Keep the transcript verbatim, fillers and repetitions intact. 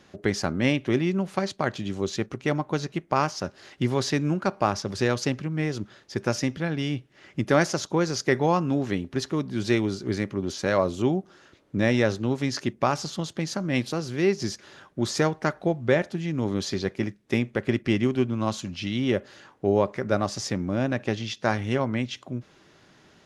o pensamento, ele não faz parte de você, porque é uma coisa que passa. E você nunca passa, você é sempre o mesmo. Você está sempre ali. Então, essas coisas que é igual a nuvem. Por isso que eu usei o, o exemplo do céu azul, né? E as nuvens que passam são os pensamentos. Às vezes, o céu está coberto de nuvem, ou seja, aquele tempo, aquele período do nosso dia ou da nossa semana que a gente está realmente com